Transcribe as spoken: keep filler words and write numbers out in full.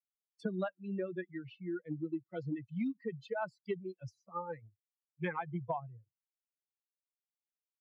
to let me know that you're here and really present. If you could just give me a sign, man, I'd be bought in.